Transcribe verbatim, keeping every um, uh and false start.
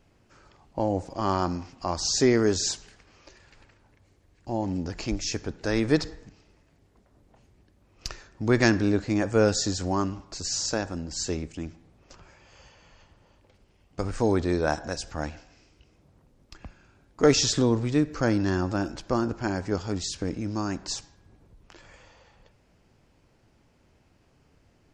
of um, our series on the kingship of David. We're going to be looking at verses one to seven this evening. But before we do that, let's pray. Gracious Lord, we do pray now that by the power of your Holy Spirit you might